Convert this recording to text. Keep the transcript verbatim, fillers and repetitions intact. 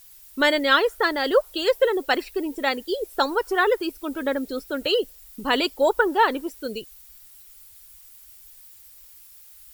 మన న్యాయస్థానాలు కేసులను పరిష్కరించడానికి సంవత్సరాలు తీసుకుంటుండడం చూస్తుంటే భలే కోపంగా అనిపిస్తుంది.